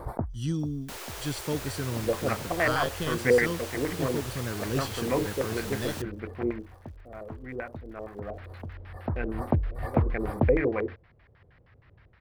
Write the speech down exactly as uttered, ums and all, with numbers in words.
you just focusing on the, like, the podcast itself, or you can focus on that relationship with that person. And that can between uh, relapse and non-relapse, and that was kind of a fadeaway.